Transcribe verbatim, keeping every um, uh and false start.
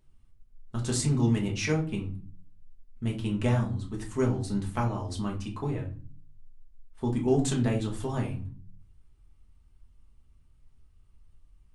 Not a single minute shirking, making gowns with frills and fallals mighty queer, for the autumn days are flying.